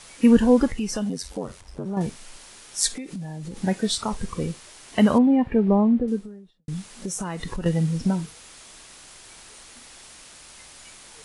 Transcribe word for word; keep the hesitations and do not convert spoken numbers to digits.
He would hold a piece on his fork to the light, scrutinize it microscopically, and only after long deliberation decide to put it in his mouth.